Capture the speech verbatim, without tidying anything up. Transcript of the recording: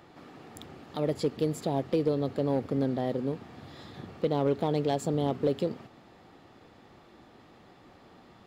അവിടെ check in start ചെയ്തോ എന്നൊക്കെ നോക്കുന്നുണ്ടായിരുന്നു. പിന്നെ അവൾക്കാണെങ്കിൽ ആ സമയം അപ്പോഴേക്കും